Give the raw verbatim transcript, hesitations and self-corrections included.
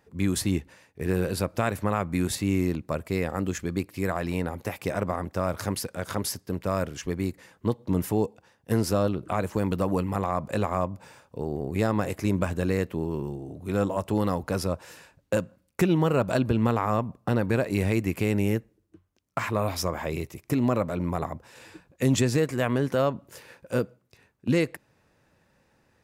بي يو سي. اذا بتعرف ملعب بي يو سي الباركيه عنده شبابيك كتير عاليين، عم تحكي أربعة امتار خمس خمس ست امتار شبابيك، نط من فوق انزل اعرف وين بضوي الملعب العب، وياما اكلين بهدلات وللقطونه وكذا. كل مره بقلب الملعب انا برايي هيدي كانت احلى لحظه بحياتي، كل مره بقلب الملعب. انجازات اللي عملتها ليك